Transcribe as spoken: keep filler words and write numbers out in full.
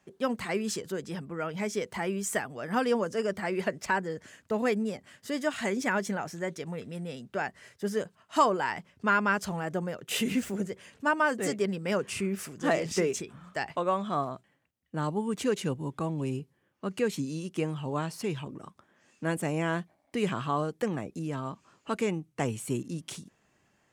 用台语写作已经很不容易，还写台语散文，然后连我这个台语很差的人都会念，所以就很想要请老师在节目里面念一段，就是后来妈妈从来都没有屈服，妈妈的字典里没有屈服这件事情。对，对我讲吼，老母笑笑无讲话，我就是伊已经给我说服了。那知影对学校转来以后，发现大势已去，